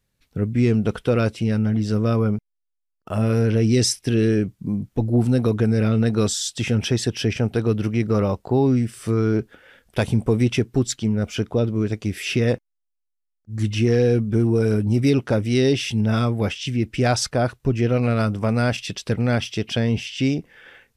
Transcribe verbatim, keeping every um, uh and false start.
robiłem doktorat i analizowałem rejestry pogłównego generalnego z tysiąc sześćset sześćdziesiątego drugiego roku i w takim powiecie puckim na przykład były takie wsie, gdzie była niewielka wieś na właściwie piaskach podzielona na dwanaście czternaście części